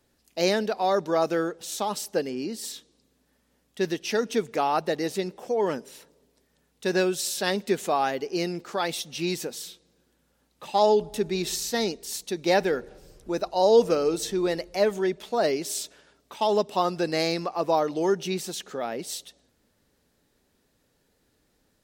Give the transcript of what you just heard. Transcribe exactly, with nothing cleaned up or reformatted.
and our brother Sosthenes, to the church of God that is in Corinth, to those sanctified in Christ Jesus, called to be saints together with all those who in every place call upon the name of our Lord Jesus Christ,